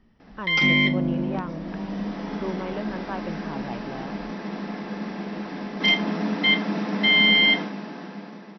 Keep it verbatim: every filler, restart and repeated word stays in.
อ่านหนังสือวันนี้หรือยังรู้ไหมเรื่องนั้นกลายเป็นข่าวใหญ่แล้ว